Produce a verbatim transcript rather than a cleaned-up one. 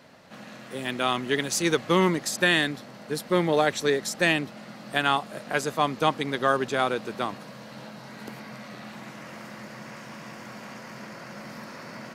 And um, you're going to see the boom extend. This boom will actually extend, and I'll, as if I'm dumping the garbage out at the dump.